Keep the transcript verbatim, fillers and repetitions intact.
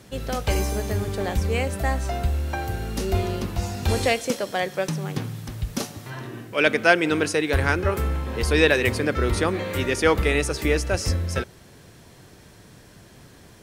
Que disfruten mucho las fiestas y mucho éxito para el próximo año. Hola, ¿qué tal? Mi nombre es Eric Alejandro, soy de la Dirección de Producción y deseo que en estas fiestas se